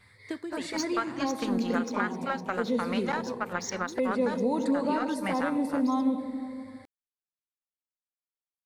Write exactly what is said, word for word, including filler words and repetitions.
Es pot distingir els mascles de les femelles per les seves potes posteriors més amples.